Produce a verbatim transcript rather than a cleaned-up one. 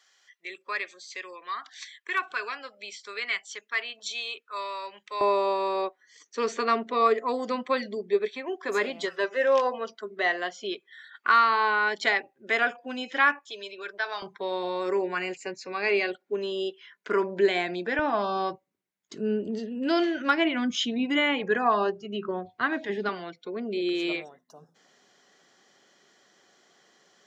del cuore fosse Roma, però poi quando ho visto Venezia e Parigi ho un po' sono stata un po' ho avuto un po' il dubbio, perché comunque Parigi è Sì. davvero molto bella, sì. Ah, cioè, per alcuni tratti mi ricordava un po' Roma, nel senso magari alcuni problemi, però mm, non- magari non ci vivrei, però ti dico, a me è piaciuta molto, È piaciuta quindi molto.